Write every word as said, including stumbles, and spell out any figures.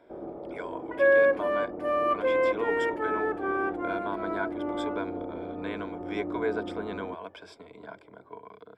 Jo, určitě máme naši cílovou skupinu, máme nějakým způsobem nejenom věkově začleněnou, ale přesně i nějakým jako